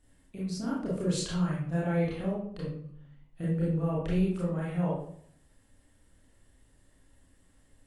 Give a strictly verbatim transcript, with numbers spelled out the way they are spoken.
It was not the first time that I had helped him and been well paid for my help.